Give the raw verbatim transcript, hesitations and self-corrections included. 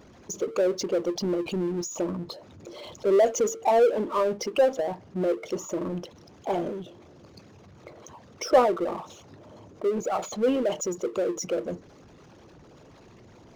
that go together to make a new sound. The letters A and I together make the sound A. Trigraph. These are three letters that go together